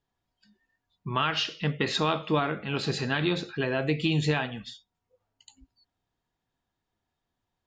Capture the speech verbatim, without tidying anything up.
Marsh empezó a actuar en los escenarios a la edad de quince años.